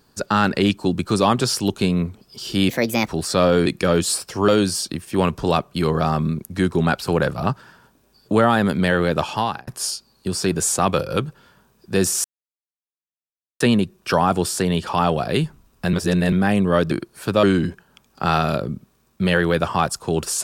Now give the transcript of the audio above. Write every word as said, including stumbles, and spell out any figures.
aren't equal because I'm just looking here, for example. So it goes through those, if you want to pull up your um, Google Maps or whatever, where I am at Merewether Heights, you'll see the suburb. There's scenic drive or scenic highway, and then their main road for those uh, Merewether Heights called